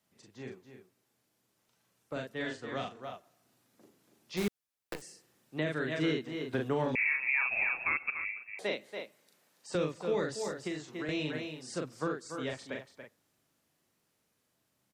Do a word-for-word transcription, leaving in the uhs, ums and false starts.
to do. But there's the rub. Jesus never did the normal thing. So, of course, his reign subverts the expectation.